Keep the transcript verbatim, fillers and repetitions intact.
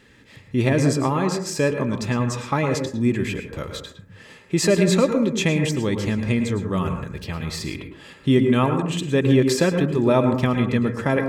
He has his eyes set on the town's highest leadership post. He said he's hoping to change the way campaigns are run in the county seat. He acknowledged that he accepted the Loudoun County Democratic